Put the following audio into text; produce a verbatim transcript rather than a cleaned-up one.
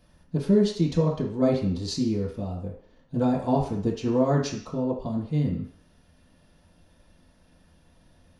At first he talked of writing to see your father, and I offered that Gerard should call upon him.